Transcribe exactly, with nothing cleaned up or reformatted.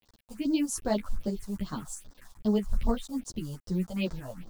The good news spread quickly through the house, and with proportionate speed through the neighborhood.